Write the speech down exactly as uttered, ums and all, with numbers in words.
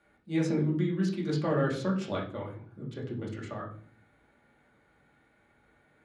Yes, and it would be risky to start our searchlight going, objected Mister Sharp.